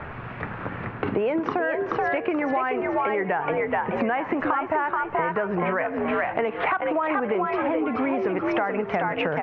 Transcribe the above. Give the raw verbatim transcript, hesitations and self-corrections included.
The insert, insert stick in your wine, in your wine and, you're done. and you're done. It's nice and compact, and it doesn't drip. And it kept wine within ten degrees of its starting temperature.